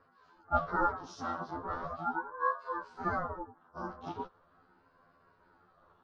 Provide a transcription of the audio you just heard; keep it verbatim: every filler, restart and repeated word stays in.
I got the sounds around you, I can feel, I get